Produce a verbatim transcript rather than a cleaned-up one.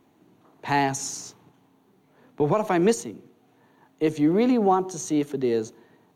Pass. But what if I'm missing? If you really want to see if it is,